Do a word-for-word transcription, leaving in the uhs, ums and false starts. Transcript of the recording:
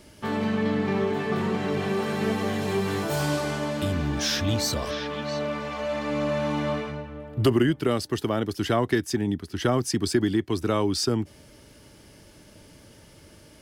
In šli so. Dobro jutro, spoštovane poslušalke, cenjeni poslušalci, posebej lep pozdrav vsem.